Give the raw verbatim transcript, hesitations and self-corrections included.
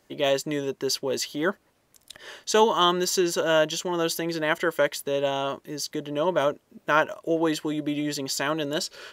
you guys knew that this was here. So um, this is uh, just one of those things in After Effects that uh, is good to know about. Not always will you be using sound in this,